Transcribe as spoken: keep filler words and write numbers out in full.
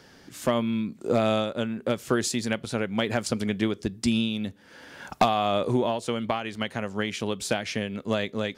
from uh, an, a first season episode. It might have something to do with the dean, uh, who also embodies my kind of racial obsession. Like, like